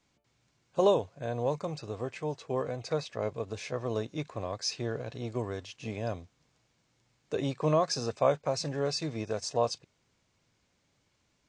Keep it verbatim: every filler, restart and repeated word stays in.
Hello, and welcome to the virtual tour and test drive of the Chevrolet Equinox here at Eagle Ridge G M. The Equinox is a five passenger S U V that slots